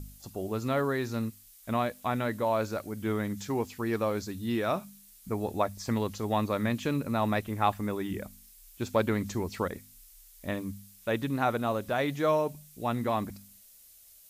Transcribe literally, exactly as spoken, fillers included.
possible. There's no reason, and I, I know guys that were doing two or three of those a year, the like similar to the ones I mentioned, and they were making half a mil a year just by doing two or three. And they didn't have another day job. One guy